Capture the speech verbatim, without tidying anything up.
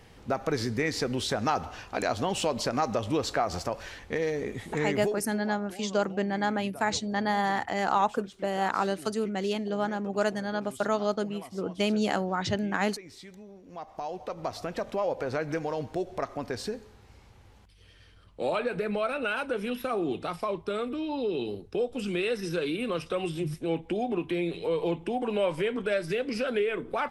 da presidência do Senado, aliás, não só do Senado, das duas casas. حاجة كويسة ان انا ما فيش ضرب، ان انا ما ينفعش ان انا اعاقب على الفاضي والمليان، اللي هو انا مجرد ان انا بفرغ غضبي في اللي قدامي او عشان عيل. Tem sido uma pauta bastante atual, apesar de demorar um pouco para acontecer. Olha, demora nada, viu, Saul? Tá faltando poucos meses aí, nós estamos em outubro, tem outubro, novembro, dezembro, janeiro, quatro